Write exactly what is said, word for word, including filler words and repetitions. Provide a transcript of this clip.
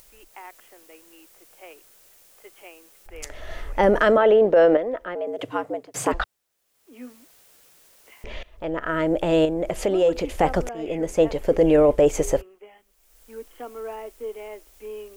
the action they need to take to change their... Um, I'm Marlene Berman. I'm in the Department of Psychology. You... And I'm an affiliated faculty in the Center for the Neural Basis of... You would summarize it as being